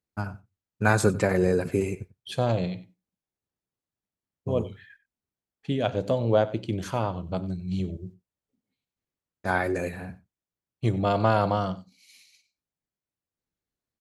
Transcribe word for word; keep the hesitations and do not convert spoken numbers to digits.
อ่าน่าสนใจเลยล่ะพี่ใช่โอ้ยว่าพี่อาจจะต้องแวะไปกินข้าวก่อนแป๊บหนึ่งหิวได้เลยฮะหิวมาม่ามาก